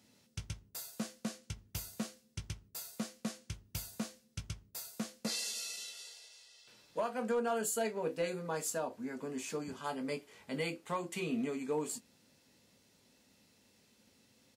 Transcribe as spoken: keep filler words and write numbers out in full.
Welcome to another segment with Dave and myself. We are going to show you how to make an egg protein. You know, you go